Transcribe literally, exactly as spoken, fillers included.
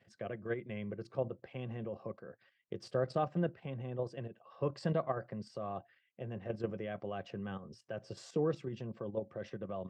It's got a great name, but it's called the Panhandle Hooker. It starts off in the Panhandles and it hooks into Arkansas and then heads over the Appalachian Mountains. That's a source region for low pressure development.